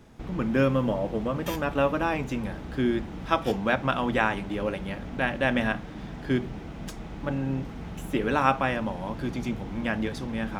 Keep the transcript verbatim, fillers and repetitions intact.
ก็เหมือนเดิมมาหมอผมว่าไม่ต้องนัดแล้วก็ได้จริงๆอ่ะคือถ้าผมแวบมาเอายาอย่างเดียวอะไรเงี้ยได้ได้ไหมฮะคือมันเสียเวลาไปอะหมอคือจริงๆผมงานเยอะช่วงนี้ครับ